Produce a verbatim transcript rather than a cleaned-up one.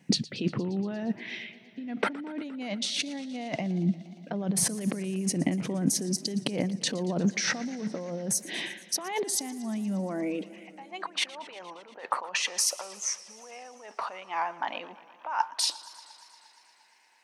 people were, you know, promoting it and sharing it, and a lot of celebrities and influencers did get into a lot of trouble with all of this. So I understand why you were worried. I think we should all be a little bit cautious of where we're putting our money, but